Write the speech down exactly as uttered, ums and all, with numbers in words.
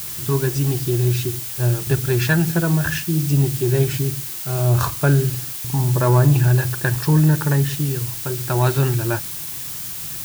توګه ځینې کېدای شي ډپریشن سره مخ شي، ځینې کېدای شي خپل رواني حالت کنټرول نه کړی شي او خپل توازن له لاسه